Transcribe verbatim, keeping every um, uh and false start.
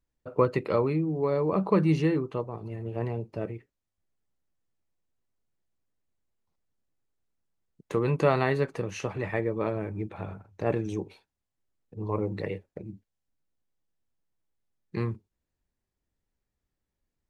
اكواتيك قوي و... واكوا دي جي وطبعا يعني غني عن التعريف. طب انت، انا عايزك ترشح لي حاجه بقى اجيبها تعرف ذوقي المره الجايه. امم